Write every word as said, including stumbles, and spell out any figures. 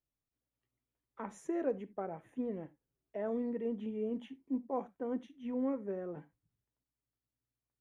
A cera de parafina é um ingrediente importante de uma vela.